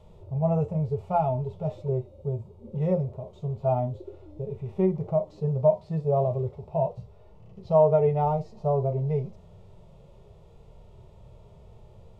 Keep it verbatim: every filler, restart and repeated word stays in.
And one of the things I've found, especially with yearling cocks sometimes, that if you feed the cocks in the boxes, they all have a little pot. It's all very nice, it's all very neat.